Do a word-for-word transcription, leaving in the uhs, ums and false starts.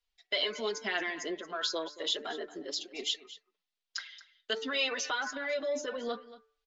that influence patterns in demersal fish abundance and distribution. The three response variables that we look